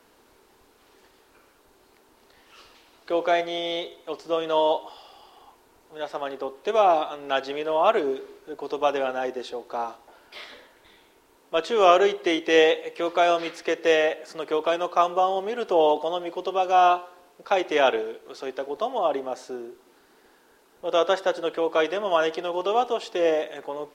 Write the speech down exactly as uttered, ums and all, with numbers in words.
教会にお集いの皆様にとっては馴染みのある言葉ではないでしょうか。街を歩いていて教会を見つけて、その教会の看板を見るとこの御言葉が書いてある、そういったこともあります。また私たちの教会でも招きの言葉としてこの